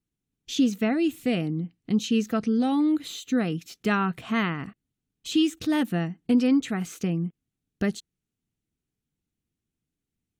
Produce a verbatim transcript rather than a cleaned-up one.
She's very thin and she's got long, straight, dark hair. She's clever and interesting, but